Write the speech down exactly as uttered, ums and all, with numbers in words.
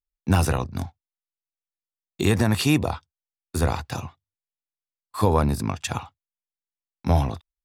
Nazrel dnu. Jeden chýba, zrátal. Chovanec mlčal. Mohlo